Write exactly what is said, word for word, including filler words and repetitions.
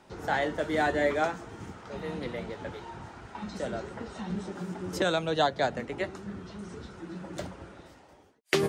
साहिल तभी आ जाएगा तो फिर मिलेंगे तभी। चलो चल हम लोग जाके आते हैं, ठीक है।